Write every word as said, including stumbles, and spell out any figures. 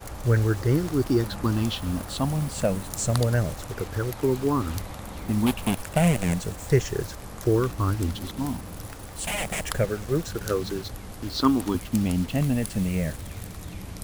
When we're damned with the explanation that someone sells someone else with a pail full of water in which were thousands of fishes four or five inches long, some of which covered roofs of houses, and some of which remained ten minutes in the air.